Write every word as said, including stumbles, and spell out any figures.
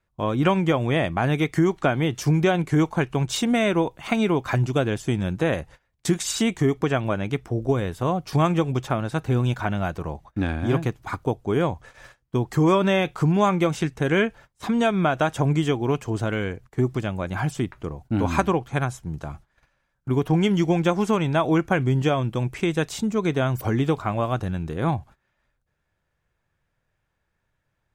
어, 이런 경우에 만약에 교육감이 중대한 교육활동 침해로 행위로 간주가 될 수 있는데 즉시 교육부 장관에게 보고해서 중앙정부 차원에서 대응이 가능하도록 네. 이렇게 바꿨고요. 또 교원의 근무 환경 실태를 삼 년마다 정기적으로 조사를 교육부 장관이 할 수 있도록 또 음. 하도록 해놨습니다. 그리고 독립유공자 후손이나 오일팔 민주화운동 피해자 친족에 대한 권리도 강화가 되는데요.